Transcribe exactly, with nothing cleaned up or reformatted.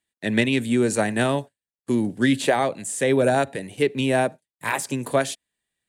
And many of you, as I know, who reach out and say what up and hit me up, asking questions,